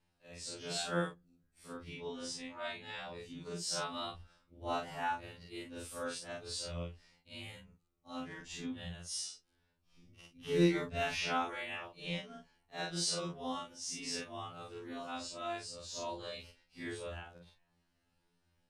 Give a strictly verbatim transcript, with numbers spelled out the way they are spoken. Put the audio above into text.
Okay, so just for, for people listening right now, if you could sum up what happened in the first episode in under two minutes. Give it your best shot right now. In episode one, season one of The Real Housewives of Salt Lake, here's what happened.